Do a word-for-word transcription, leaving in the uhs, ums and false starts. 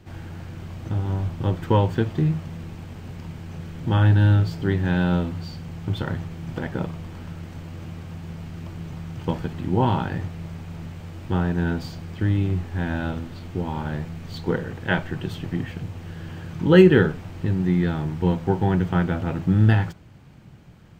uh, of twelve fifty minus three halves, I'm sorry, back up, twelve fifty y minus three halves y squared after distribution. Later in the um, book, we're going to find out how to max